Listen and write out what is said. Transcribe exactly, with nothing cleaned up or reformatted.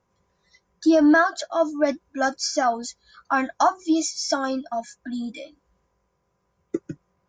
The amount of red blood cells are an obvious sign of bleeding.